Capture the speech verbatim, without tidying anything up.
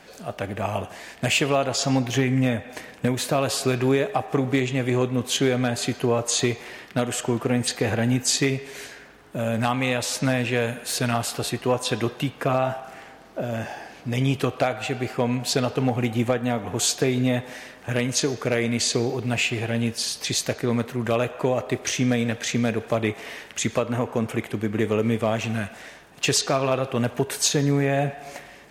a tak dále. Naše vláda samozřejmě neustále sleduje a průběžně vyhodnocujeme situaci na rusko-ukrajinské hranici. Nám je jasné, že se nás ta situace dotýká. Není to tak, že bychom se na to mohli dívat nějak lhostejně. Hranice Ukrajiny jsou od našich hranic tři sta kilometrů daleko a ty přímé i nepřímé dopady případného konfliktu by byly velmi vážné. Česká vláda to nepodceňuje.